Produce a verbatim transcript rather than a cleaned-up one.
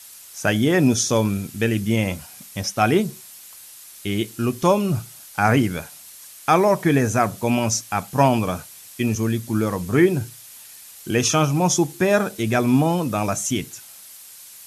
Ça y est, nous sommes bel et bien installés et l'automne arrive. Alors que les arbres commencent à prendre une jolie couleur brune, les changements s'opèrent également dans l'assiette.